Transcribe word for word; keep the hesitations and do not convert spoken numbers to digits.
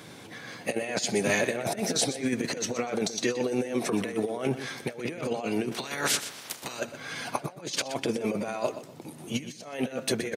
and asked me that. And I think this may be because what I've instilled in them from day one. Now, we do have a lot of new players, but I've always talked to them about, you signed up to be a